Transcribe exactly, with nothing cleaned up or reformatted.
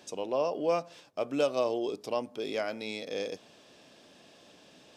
صلى الله وأبلغه ترامب يعني